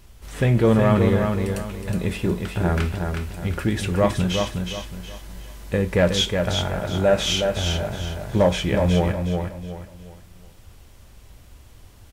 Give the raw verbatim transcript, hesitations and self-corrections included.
thing going thing around, going here, around here, and if you, if you um, um, increase the roughness, roughness, it gets, it gets uh, less, less uh, glossy and more. more.